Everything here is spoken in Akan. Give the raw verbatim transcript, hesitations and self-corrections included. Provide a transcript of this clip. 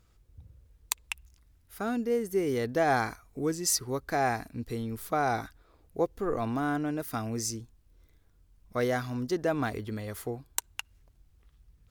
Founders Day yɛ da a wɔdze si hɔ kaa mpanyimfo a wɔper ɔman no ne fɛwodzi. Ɔyɛ ahomgye da ma edwumayɛfo.